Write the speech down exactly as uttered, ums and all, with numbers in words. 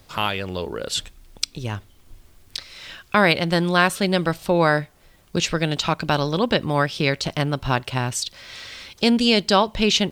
high and low risk. Yeah. All right. And then lastly, number four, which we're going to talk about a little bit more here to end the podcast. In the adult patient